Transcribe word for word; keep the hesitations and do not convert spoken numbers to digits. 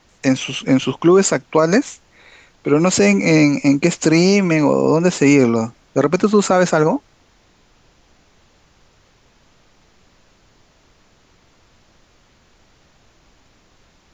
en sus, en sus clubes actuales, pero no sé en, en, en qué streaming o dónde seguirlo. ¿De repente tú sabes algo?